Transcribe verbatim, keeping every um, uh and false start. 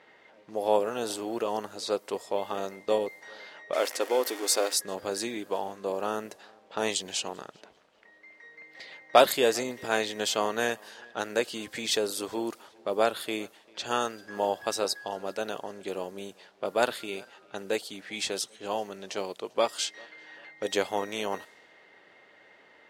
مقارن ظهور آن حضرت رو خواهند داد و ارتباط گسست ناپذیری با آن دارند پنج نشانند. برخی از این پنج نشانه اندکی پیش از ظهور و برخی چند ماه پس از آمدن آن گرامی و برخی اندکی پیش از قیام نجات و بخش و جهانی آن